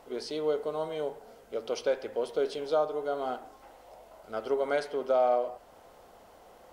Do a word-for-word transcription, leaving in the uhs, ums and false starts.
sivu ekonomiju, jer to šteti postojećim zadrugama. Na drugom mestu da